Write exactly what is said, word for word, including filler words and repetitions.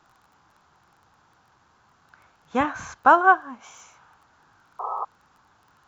я спалась